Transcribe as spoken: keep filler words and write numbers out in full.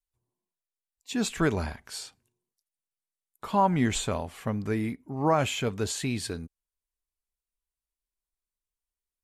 Just relax. Calm yourself from the rush of the season.